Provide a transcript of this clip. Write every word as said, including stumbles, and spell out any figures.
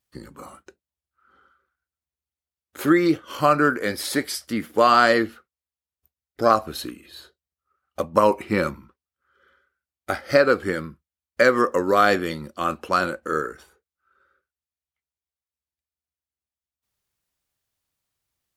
about. three hundred sixty-five prophecies about him ahead of him ever arriving on planet Earth.